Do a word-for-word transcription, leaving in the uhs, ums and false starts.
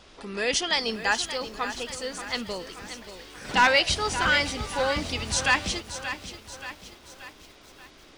commercial and industrial complexes and buildings. Directional signs inform, give instructions.